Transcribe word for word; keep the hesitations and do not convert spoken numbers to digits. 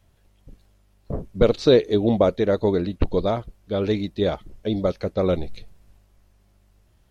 Bertze egun baterako geldituko da galdegitea hainbat katalanek.